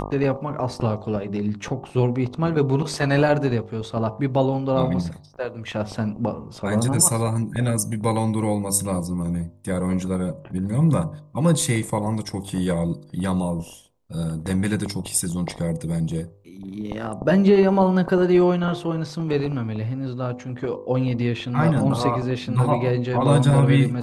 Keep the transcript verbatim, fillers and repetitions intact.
işleri yapmak asla kolay değil. Çok zor bir ihtimal ve bunu senelerdir yapıyor Salah. Bir Ballon d'Or almasını Aynen. isterdim şahsen Ba- Salah'ın Bence de ama Salah'ın en az bir Ballon d'Or olması lazım hani. Diğer oyunculara bilmiyorum da. Ama şey falan da çok iyi ya. Yamal. e, Dembele de çok iyi sezon çıkardı bence. ya bence Yamal ne kadar iyi oynarsa oynasın verilmemeli. Henüz daha çünkü on yedi yaşında, Aynen on sekiz daha yaşında bir daha gence Ballon d'Or alacağı bir verilmesi